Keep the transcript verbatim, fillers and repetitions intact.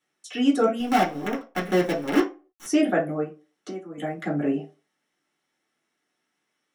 Stryd o'r un enw yn Rhyfynnwy, Sir Fynwy, De Ddwyrain Cymru.